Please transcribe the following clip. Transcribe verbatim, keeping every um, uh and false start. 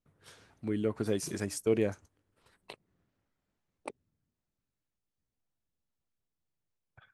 Muy loco esa, his- esa historia.